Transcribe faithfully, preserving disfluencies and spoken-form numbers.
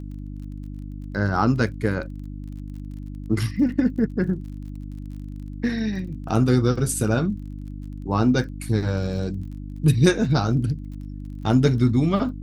آه عندك عندك دار السلام، وعندك آه عندك عندك دودومة،